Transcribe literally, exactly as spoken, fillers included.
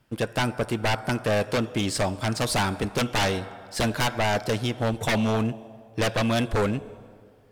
จะตั้งปฏิบัติตั้งแต่ต้นปีสองพันยี่สิบสามเป็นต้นไปซึ่งคาดว่าจะฮีบโฮมข้อมูลและประเมินผล